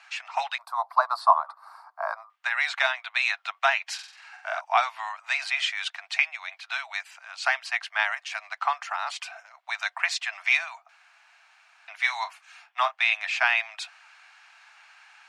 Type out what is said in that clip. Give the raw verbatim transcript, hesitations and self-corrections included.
holding to a plebiscite, and there is going to be a debate uh, over these issues continuing to do with uh, same-sex marriage and the contrast with a Christian view, in view of not being ashamed